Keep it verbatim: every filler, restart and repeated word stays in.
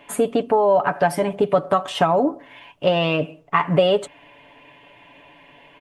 así tipo actuaciones tipo talk show. Eh, de hecho,